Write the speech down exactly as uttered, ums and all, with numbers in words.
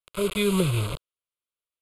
How do you mean?